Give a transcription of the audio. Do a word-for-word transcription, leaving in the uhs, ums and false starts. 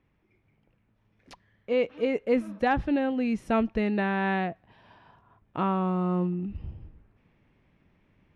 It, it it's definitely something that um